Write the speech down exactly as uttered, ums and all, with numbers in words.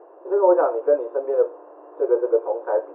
这个我想你跟你身边的这个这个同才比